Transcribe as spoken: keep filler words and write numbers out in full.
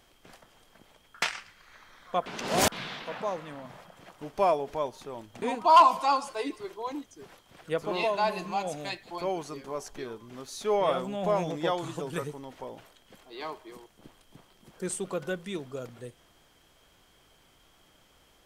Поп... Попал в него. Упал, упал, все он. Упал, там стоит, вы гоните. Я попал. Мне дали двадцать пять поинтов. Тоузенд воски. Ну все, упал, я увидел, блядь. Как он упал. А я убил. Ты, сука, добил, гад, блядь.